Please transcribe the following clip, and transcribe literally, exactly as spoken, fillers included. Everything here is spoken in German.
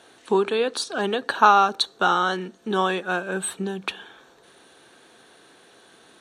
Wurde jetzt eine Kartbahn neu eröffnet.